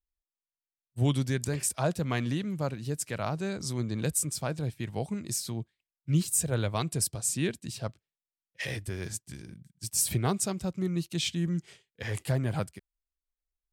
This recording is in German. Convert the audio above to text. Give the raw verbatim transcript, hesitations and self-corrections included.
wo du dir denkst, Alter, mein Leben war jetzt gerade so in den letzten zwei, drei, vier Wochen ist so nichts Relevantes passiert. Ich habe, äh, das, das Finanzamt hat mir nicht geschrieben, äh, keiner hat ge-